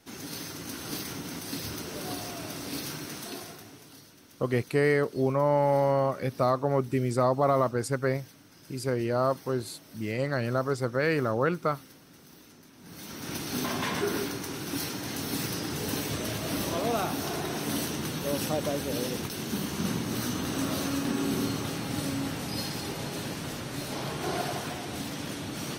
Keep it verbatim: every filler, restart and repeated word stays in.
Porque es que uno estaba como optimizado para la P S P y se veía pues bien ahí en la P S P y la vuelta.